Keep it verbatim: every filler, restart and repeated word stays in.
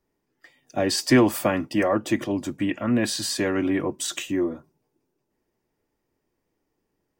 I still find the article to be unnecessarily obscure.